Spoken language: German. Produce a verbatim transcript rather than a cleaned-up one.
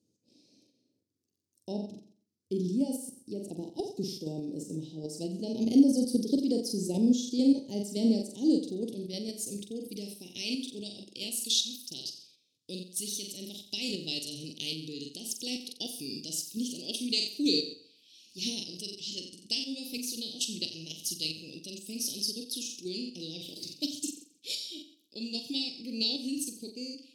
Ob Elias jetzt aber auch gestorben ist im Haus, weil die dann am Ende so zu dritt wieder zusammenstehen, als wären jetzt alle tot und wären jetzt im Tod wieder vereint, oder ob er es geschafft hat und sich jetzt einfach beide weiterhin einbildet. Das bleibt offen. Das finde ich dann auch schon wieder cool. Ja, und dann, darüber fängst du dann auch schon wieder an nachzudenken und dann fängst du an zurückzuspulen, also habe ich auch gemacht, um nochmal genau hinzugucken,